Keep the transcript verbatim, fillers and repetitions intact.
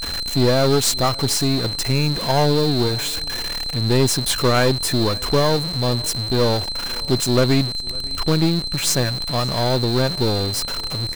The aristocracy obtained all they wished, and they subscribed to a twelve-month bill which levied twenty percent on all the rent rolls of the